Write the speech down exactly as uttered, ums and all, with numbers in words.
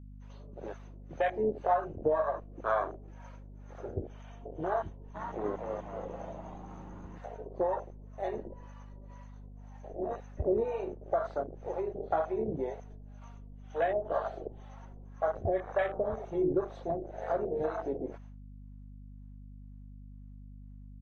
Second time for um not so and any person who is having a blank person, but at that time he looks like very very baby.